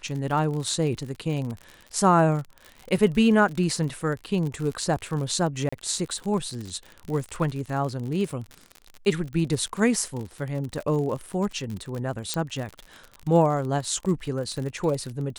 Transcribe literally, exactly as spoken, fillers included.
that I will say to the king, Sire, if it be not decent for a king to accept from a subject six horses worth twenty thousand livres, it would be disgraceful for him to owe a fortune to another subject, more or less scrupulous in the choice of the material